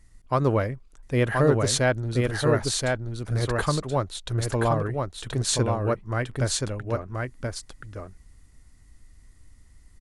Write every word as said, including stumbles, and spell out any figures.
On the way, they had heard the, way, the sad news they of his arrest, the sad news of and his had arrest, come at once to Mister Lowry once to consider what might best what might best be done.